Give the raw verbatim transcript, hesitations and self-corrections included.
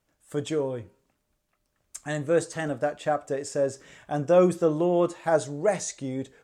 for joy. And in verse ten of that chapter it says, and those the Lord has rescued